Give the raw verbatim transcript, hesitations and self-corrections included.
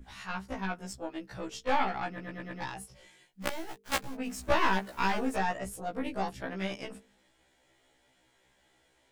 have to have this woman, Coach Dar, on your, your, your nest. Then a couple weeks back, I was at a celebrity golf tournament in